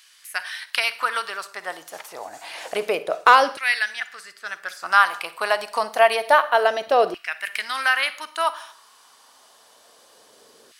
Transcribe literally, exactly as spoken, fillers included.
che è quello dell'ospedalizzazione. Ripeto, altro è la mia posizione personale, che è quella di contrarietà alla metodica, perché non la reputo